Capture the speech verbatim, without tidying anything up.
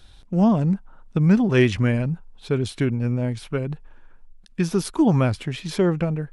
"Juan, the middle-aged man," said a student in the next bed, "is the schoolmaster she served under."